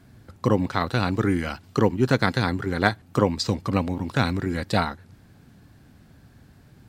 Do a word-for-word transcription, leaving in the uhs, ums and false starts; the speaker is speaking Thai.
กรมข่าวทหารเรือกรมยุทธการทหารเรือและกรมส่งกำลังบำรุงทหารเรือจาก